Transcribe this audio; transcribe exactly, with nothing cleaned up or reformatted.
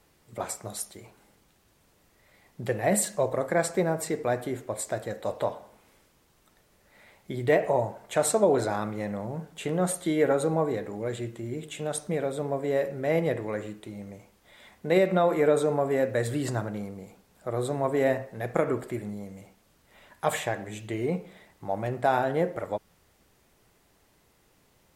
vlastnosti. Dnes o prokrastinaci platí v podstate toto. Jde o časovou záměnu činností rozumově důležitých činnostmi rozumově méně důležitými, nejednou i rozumově bezvýznamnými, rozumově neproduktivními, avšak vždy momentálně prvo.